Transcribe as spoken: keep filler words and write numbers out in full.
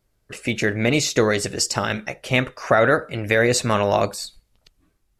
featured many stories of his time at Camp Crowder in various monologues.